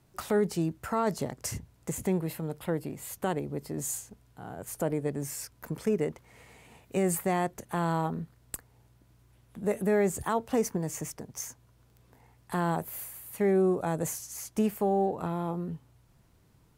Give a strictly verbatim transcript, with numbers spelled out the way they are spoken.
clergy project, distinguished from the clergy study, which is a study that is completed, is that um, th there is outplacement assistance uh, through uh, the Stiefel um,